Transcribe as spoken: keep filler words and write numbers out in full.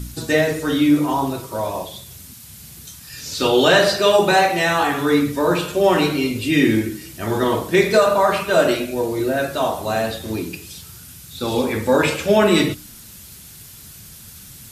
dead for you on the cross. So let's go back now and read verse twenty in Jude, and we're going to pick up our study where we left off last week. So in verse twenty